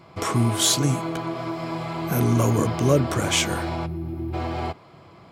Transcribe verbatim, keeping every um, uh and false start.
improve sleep and lower blood pressure.